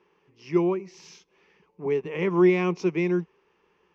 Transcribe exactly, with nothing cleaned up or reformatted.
rejoice with every ounce of energy